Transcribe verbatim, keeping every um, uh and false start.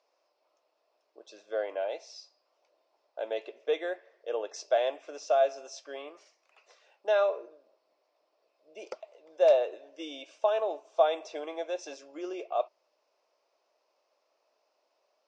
which is very nice. I make it bigger, it'll expand for the size of the screen. Now, the the the final fine-tuning of this is really up